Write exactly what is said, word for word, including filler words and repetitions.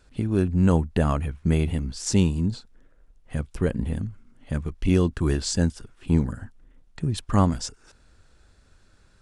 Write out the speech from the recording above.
He would no doubt have made him scenes, have threatened him, have appealed to his sense of humor, to his promises.